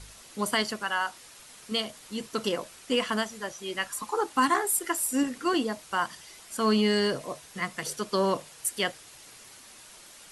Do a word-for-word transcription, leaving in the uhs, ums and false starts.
もう最初からね、言っとけよっていう話だし、なんかそこのバランスがすごいやっぱ、そういう、おなんか人と付き合っ